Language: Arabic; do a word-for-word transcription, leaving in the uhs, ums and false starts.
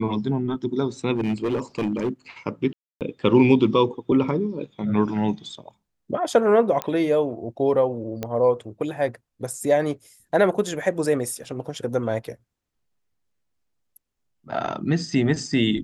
رونالدينو والناس دي كلها، بس انا بالنسبه لي اكتر لعيب حبيته كرول موديل بقى وكل حاجه كان رونالدو الصراحه. ما عشان رونالدو عقلية و- وكورة ومهارات وكل حاجة، بس يعني أنا ما كنتش بحبه زي ميسي عشان ما أكونش كداب معاك يعني. آه، ميسي ميسي